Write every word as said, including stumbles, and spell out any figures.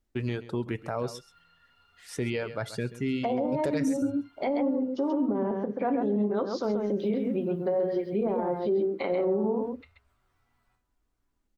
no YouTube e tal. Seria bastante É, interessante. é muito massa pra mim. Meu sonho assim, de vida, de viagem, é o